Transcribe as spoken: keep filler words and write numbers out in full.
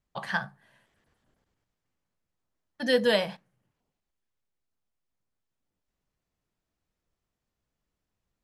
好看。对对对，